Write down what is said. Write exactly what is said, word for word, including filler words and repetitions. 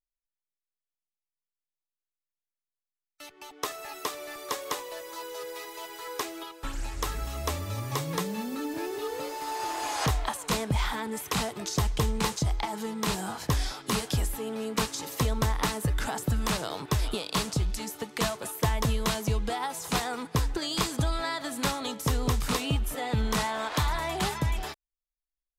I stand behind this curtain, checking out your every move. You can't see me, but you feel my eyes across the room. You introduce the girl beside you as your best friend. Please don't lie, there's no need to pretend now.